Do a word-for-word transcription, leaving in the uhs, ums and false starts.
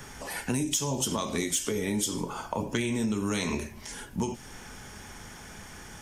And he talks about the experience of, of being in the ring. But